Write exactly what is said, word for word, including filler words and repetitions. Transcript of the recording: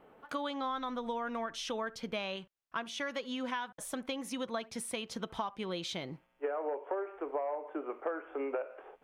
going on on the Lower North Shore today. I'm sure that you have some things you would like to say to the population. Yeah, well, first of all, to the person that